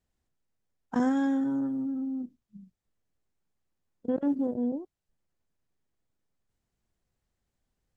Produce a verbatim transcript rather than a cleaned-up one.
Ah, uhum.